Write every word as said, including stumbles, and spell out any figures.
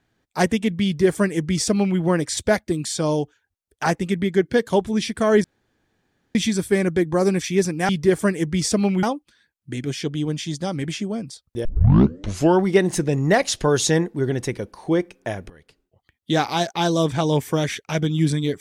I think it'd be different. It'd be someone we weren't expecting. So I think it'd be a good pick. Hopefully Sha'Carri's, she's a fan of Big Brother. And if she isn't now, it'd be different. It'd be someone we know. Maybe she'll be when she's done. Maybe she wins. Yeah. Before we get into the next person, we're going to take a quick ad break. Yeah, I, I love HelloFresh. I've been using it